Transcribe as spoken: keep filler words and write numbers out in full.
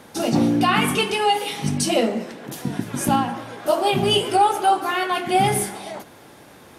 Switch. Guys can do it too. Slide. But when we girls go grind like this,